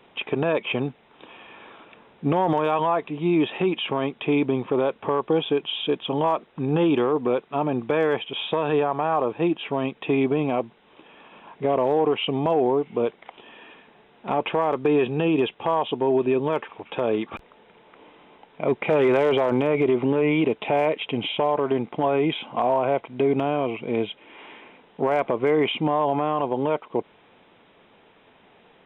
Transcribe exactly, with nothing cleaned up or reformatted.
connection. Normally I like to use heat shrink tubing for that purpose. It's it's a lot neater, but I'm embarrassed to say I'm out of heat shrink tubing. I've got to order some more, but I'll try to be as neat as possible with the electrical tape. Okay, there's our negative lead attached and soldered in place. All I have to do now is, is wrap a very small amount of electrical